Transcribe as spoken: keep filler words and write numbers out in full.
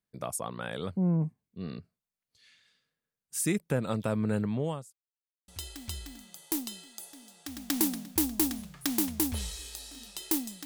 tasan meillä. Mm. Mm. Sitten on tämmöinen muos.